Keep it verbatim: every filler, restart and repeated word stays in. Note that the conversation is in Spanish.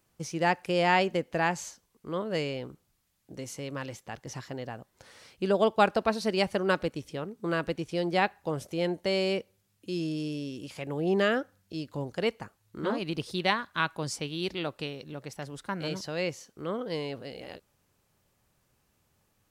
necesidad que hay detrás, ¿no? de, de ese malestar que se ha generado. Y luego el cuarto paso sería hacer una petición, una petición ya consciente y, y genuina y concreta, ¿no? ¿no? Y dirigida a conseguir lo que, lo que estás buscando, ¿no? Eso es, ¿no? Eh, eh,